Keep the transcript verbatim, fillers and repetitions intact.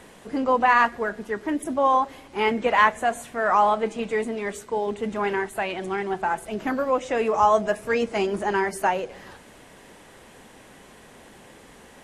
You can go back, work with your principal, and get access for all of the teachers in your school to join our site and learn with us. And Kimber will show you all of the free things in our site.